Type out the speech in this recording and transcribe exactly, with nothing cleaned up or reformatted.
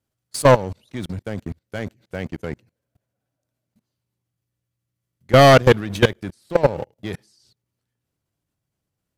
Saul, excuse me, thank you, thank you, thank you, thank you. God had rejected Saul, yes.